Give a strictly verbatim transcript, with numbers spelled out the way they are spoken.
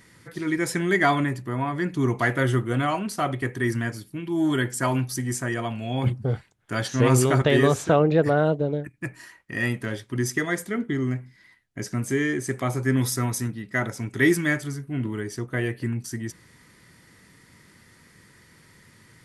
aquilo ali tá sendo legal, né? Tipo, é uma aventura. O pai tá jogando, ela não sabe que é três metros de fundura, que se ela não conseguir sair, ela morre. Então acho que na Sem nossa não tem cabeça. noção de nada, né? É, então acho que por isso que é mais tranquilo, né? Mas quando você, você passa a ter noção, assim, que, cara, são três metros de fundura, e se eu cair aqui e não conseguir